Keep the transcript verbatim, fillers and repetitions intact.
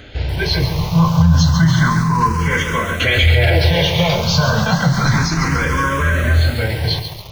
This is well, it's a pre-show for Cash Card. Cash Card. Cash Card. Sorry. This is